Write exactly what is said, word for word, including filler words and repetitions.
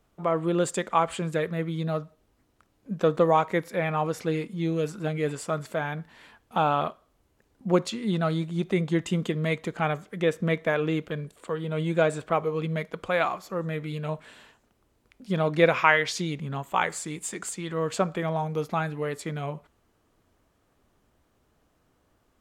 about realistic options that maybe, you know, the the Rockets and obviously you as Zengi as a Suns fan, uh, what you, you know you, you think your team can make to kind of I guess make that leap and for you know you guys is probably make the playoffs or maybe you know you know get a higher seed, you know five seed, six seed or something along those lines where it's you know